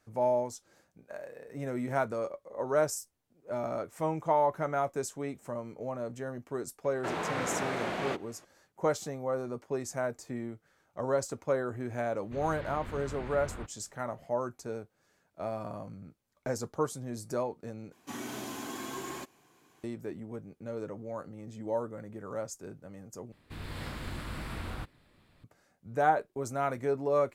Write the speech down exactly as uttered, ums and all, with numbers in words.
Vols. Uh, you know, you had the arrest uh, phone call come out this week from one of Jeremy Pruitt's players at Tennessee, and Pruitt was questioning whether the police had to arrest a player who had a warrant out for his arrest, which is kind of hard to, um, as a person who's dealt in, that you wouldn't know that a warrant means you are going to get arrested. I mean, it's a that was not a good look.